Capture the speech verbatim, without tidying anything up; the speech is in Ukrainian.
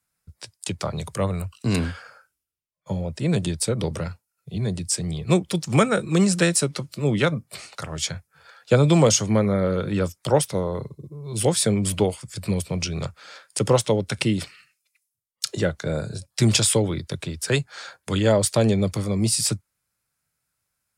Титанік, правильно? Mm. От, іноді це добре, іноді це ні. Ну, тут в мене, мені здається, тобто, ну, я, коротше, я не думаю, що в мене, я просто зовсім здох відносно джина. Це просто от такий, як, тимчасовий такий цей, бо я останні, напевно, місяця